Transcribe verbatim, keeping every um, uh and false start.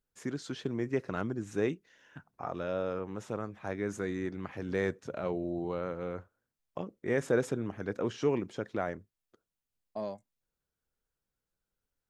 تأثير السوشيال ميديا كان عامل ازاي على مثلا حاجة زي المحلات او اه آه، يا سلاسل المحلات او الشغل بشكل عام. اه